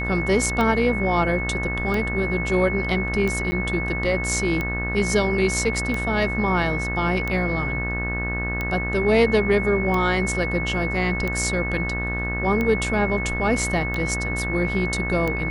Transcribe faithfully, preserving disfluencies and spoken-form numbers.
From this body of water to the point where the Jordan empties into the Dead Sea is only sixty-five miles by airline. But the way the river winds like a gigantic serpent, one would travel twice that distance were he to go in